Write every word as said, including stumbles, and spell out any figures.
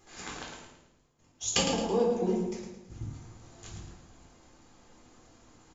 Что такое пульт?